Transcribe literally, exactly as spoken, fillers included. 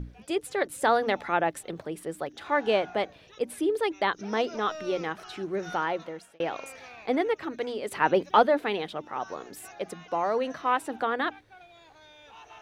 did start selling their products in places like Target, but it seems like that might not be enough to revive their sales. And then the company is having other financial problems. Its borrowing costs have gone up.